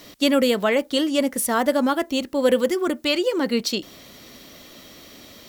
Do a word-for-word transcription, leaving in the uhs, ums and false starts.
என்னுடைய வழக்கில் எனக்கு சாதகமாக தீர்ப்பு வருவது ஒரு பெரிய மகிழ்ச்சி.